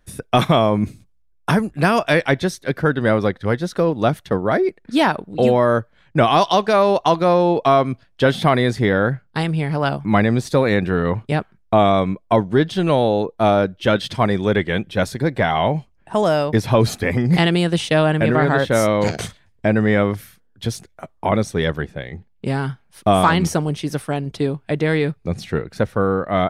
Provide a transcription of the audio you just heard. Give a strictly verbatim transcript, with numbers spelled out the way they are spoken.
Um, I'm now. I, I just occurred to me. I was like, do I just go left to right? Yeah. You, or no? I'll I'll go. I'll go. Um, Judge Tawny is here. I am here. Hello. My name is still Andrew. Yep. Um, original uh Judge Tawny litigant Jessica Gao. Hello. Is hosting. Enemy of the show. Enemy, enemy of our of the hearts. Show. Enemy of just honestly everything. Yeah. Um, Find someone she's a friend to. I dare you. That's true. Except for uh,